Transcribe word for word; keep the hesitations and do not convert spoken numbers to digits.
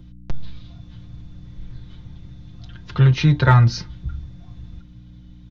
включи транс